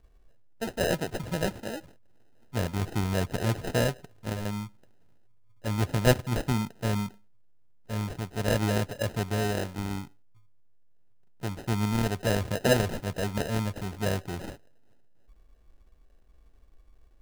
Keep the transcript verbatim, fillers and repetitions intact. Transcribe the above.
Ja, die heeft hij net uitgezet. En, en je verwacht misschien een, een secretaria uit de F V D die komt functioneren tegen elf, wat ook de enigszins buiten is.